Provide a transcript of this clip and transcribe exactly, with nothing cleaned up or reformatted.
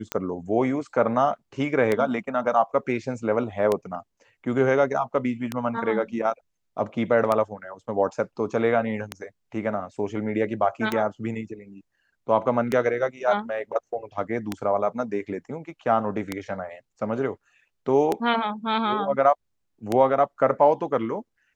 Use कर लो, वो use करना ठीक रहेगा, लेकिन अगर आपका पेशेंस लेवल है उतना, क्योंकि होएगा कि आपका बीच बीच में मन करेगा हाँ कि यार अब कीपैड वाला फोन है, उसमें व्हाट्सएप तो चलेगा नहीं ढंग से, ठीक है ना, सोशल मीडिया की बाकी की हाँ एप्स भी नहीं चलेंगी। तो आपका मन क्या करेगा कि यार हाँ मैं एक बार फोन उठा के दूसरा वाला अपना देख लेती हूँ कि क्या नोटिफिकेशन आए हैं, समझ रहे हो। तो हाँ हाँ हाँ हाँ वो हाँ। अगर आप वो अगर आप कर पाओ तो कर लो,